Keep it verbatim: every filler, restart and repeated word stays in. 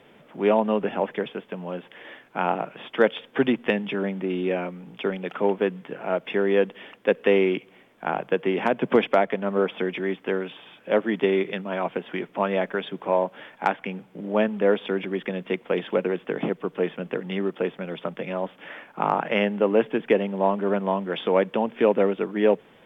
We all know the healthcare system was uh, stretched pretty thin during the um, during the COVID uh, period. That they uh, that they had to push back a number of surgeries. There's every day in my office we have Pontiacers who call asking when their surgery is going to take place, whether it's their hip replacement, their knee replacement, or something else. Uh, and the list is getting longer and longer. So I don't feel there was a real